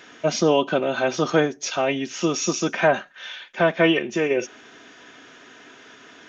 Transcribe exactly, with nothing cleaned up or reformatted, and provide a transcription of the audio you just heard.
但是我可能还是会尝一次试试看，开开眼界也是。